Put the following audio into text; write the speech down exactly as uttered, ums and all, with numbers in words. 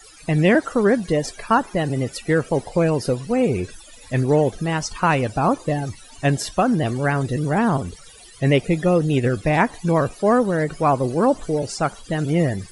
and their Charybdis caught them in its fearful coils of wave, and rolled mast-high about them, and spun them round and round, and they could go neither back nor forward while the whirlpool sucked them in.